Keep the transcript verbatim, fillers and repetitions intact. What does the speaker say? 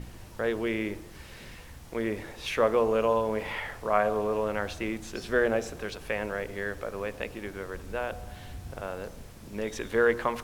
right? We we struggle a little, and we writhe a little in our seats. It's very nice that there's a fan right here, by the way. Thank you to whoever did that. Uh, that makes it very comfortable.